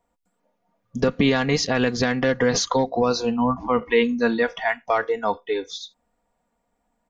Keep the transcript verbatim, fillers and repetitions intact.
The pianist Alexander Dreskowk was renowned for playing the left hand part in octaves.